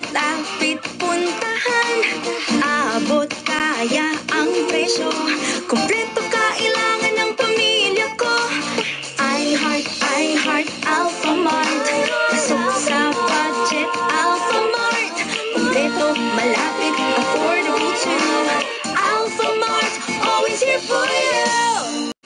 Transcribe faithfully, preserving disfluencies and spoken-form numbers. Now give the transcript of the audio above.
Lapit puntahan, abot kaya ang presyo. Kompleto kailangan ng pamilya ko. iHeart, iHeart, Alfamart. Pasok sa budget, Alfamart. Kompleto, malapit, affordable too. Alfamart, always here for you.